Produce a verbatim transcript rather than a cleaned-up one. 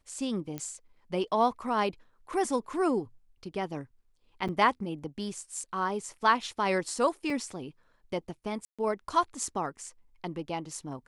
Seeing this, they all cried, "Krizzle Kroo!" together, and that made the beast's eyes flash fire so fiercely that the fence board caught the sparks and began to smoke.